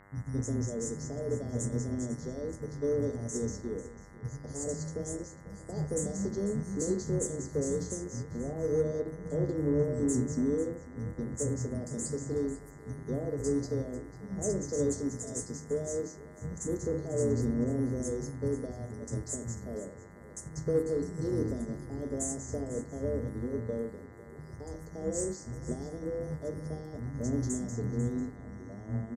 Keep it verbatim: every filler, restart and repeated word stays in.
The things I was excited about in Design J were clearly obvious here. The hottest trends, thoughtful messaging, nature inspirations, raw wood, old and roaring meets new, the importance of authenticity, the art of retail, art installations as displays, neutral colors and warm grays pulled back with intense color. Spray paint anything with high gloss solid color and you're golden. Hot colors, lavender, eggplant, orange and acid green, and long